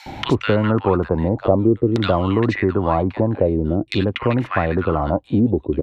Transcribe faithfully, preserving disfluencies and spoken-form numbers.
പുസ്തകങ്ങൾ പോലെ തന്നെ കമ്പ്യൂട്ടറിൽ ഡൗൺലോഡ് ചെയ്ത് വായിക്കാൻ കഴിയുന്ന ഇലക്ട്രോണിക് ഫയലുകളാണ് ഇ ബുക്കുകൾ.